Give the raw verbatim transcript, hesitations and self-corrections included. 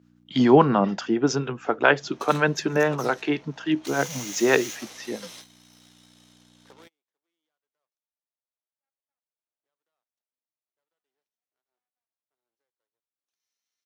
Ionenantriebe sind im Vergleich zu konventionellen Raketentriebwerken sehr effizient.